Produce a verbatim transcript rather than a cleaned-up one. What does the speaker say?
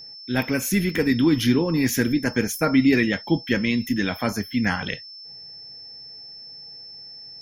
La classifica dei due gironi è servita per stabilire gli accoppiamenti della fase finale.